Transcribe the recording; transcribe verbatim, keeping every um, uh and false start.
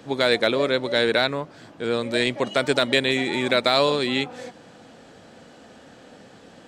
Época de calor, época de verano, donde es importante también ir hidratado y